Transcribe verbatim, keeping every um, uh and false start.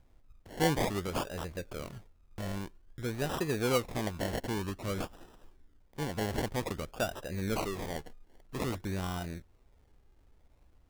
with us as a victim. And the justice is a little kind of bad too, because, you know, they were supposed to get upset. I mean, this was like, this was beyond,